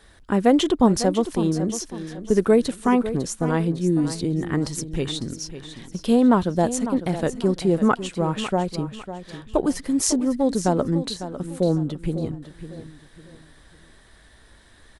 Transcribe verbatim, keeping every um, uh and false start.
I ventured upon several themes with a greater frankness than I had used in Anticipations. It came out of that second effort guilty of much rash writing, but with considerable development of formed opinion.